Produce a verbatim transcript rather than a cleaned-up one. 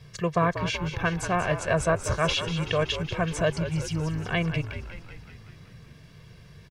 slowakischen Panzer als Ersatz rasch in die deutschen Panzerdivisionen eingegriffen.